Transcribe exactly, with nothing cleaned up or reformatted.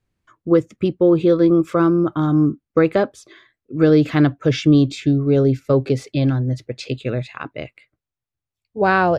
with people healing from um, breakups really kind of pushed me to really focus in on this particular topic. Wow.